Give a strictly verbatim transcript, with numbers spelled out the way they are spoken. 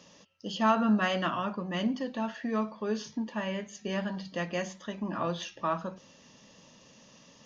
Ich habe meine Argumente dafür größtenteils während der gestrigen Aussprache